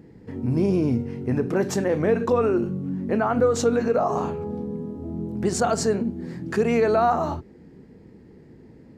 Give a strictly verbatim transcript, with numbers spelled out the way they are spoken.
நீ இந்த பிரச்சனையை மேற்கொள் என்று ஆண்டவர் சொல்லுகிறார். பிசாசின் கிரியைகளா